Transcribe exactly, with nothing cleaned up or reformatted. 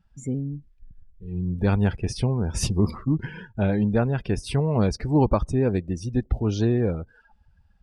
Et une dernière question, merci beaucoup. Euh, une dernière question, est-ce que vous repartez avec des idées de projet euh,